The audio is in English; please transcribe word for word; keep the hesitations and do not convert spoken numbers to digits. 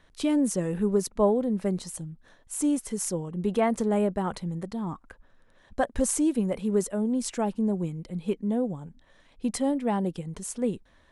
Jianzhou, who was bold and venturesome, seized his sword and began to lay about him in the dark. But perceiving that he was only striking the wind and hit no one, he turned round again to sleep.